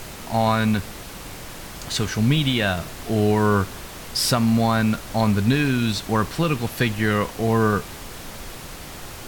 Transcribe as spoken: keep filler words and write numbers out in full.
on social media or someone on the news or a political figure or